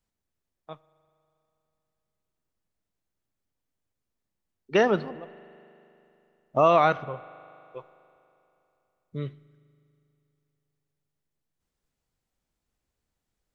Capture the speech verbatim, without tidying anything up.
آه. جامد والله. اه عارفه طبعا. مم.